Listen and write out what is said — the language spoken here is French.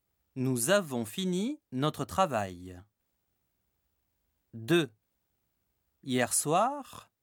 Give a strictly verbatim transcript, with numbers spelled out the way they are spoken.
Nous avons fini notre travail. deux. Hier soir,